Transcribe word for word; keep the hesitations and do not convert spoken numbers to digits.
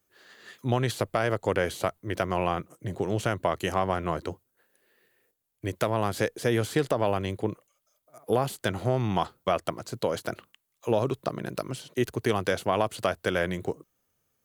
Monissa päiväkodeissa, mitä me ollaan niin kuin useampaakin havainnoitu, niin tavallaan se, se ei ole sillä tavalla niin kuin lasten homma välttämättä se toisten lohduttaminen tämmöisessä itkutilanteessa, vaan lapset ajattelee niin kuin